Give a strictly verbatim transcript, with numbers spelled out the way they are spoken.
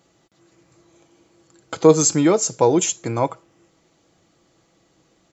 кто засмеется получит пинок